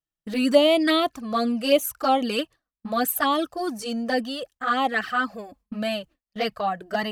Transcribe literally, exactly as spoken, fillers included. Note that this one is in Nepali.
हृदयनाथ मङ्गेशकरले मसालको जिन्दगी आ रहा हूँ मैं रेकर्ड गरे।